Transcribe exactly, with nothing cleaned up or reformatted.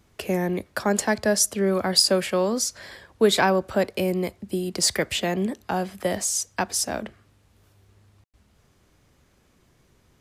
can contact us through our socials, which I will put in the description of this episode.